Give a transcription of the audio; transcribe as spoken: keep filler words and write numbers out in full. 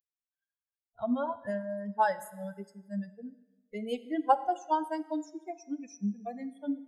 Ama e, hayır, sinemada hiç izlemedim. Deneyebilirim. Hatta şu an sen konuşurken şunu düşündüm. Ben en son